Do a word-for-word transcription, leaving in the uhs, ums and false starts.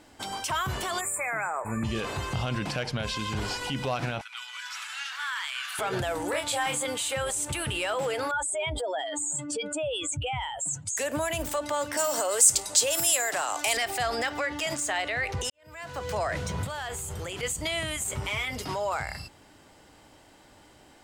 Tom Pelissero. And then you get one hundred text messages. Keep blocking out the noise. Live from the Rich Eisen Show studio in Los Angeles, today's guest, Good Morning Football co-host Jamie Erdahl, N F L Network insider Ian Rappaport, plus latest news and more.